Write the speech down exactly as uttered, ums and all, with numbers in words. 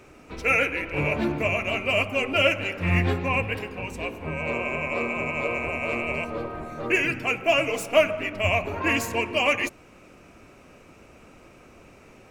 Gelida, cara la cornerichi, come che cosa fa? Il cavallo scalpita, i soldati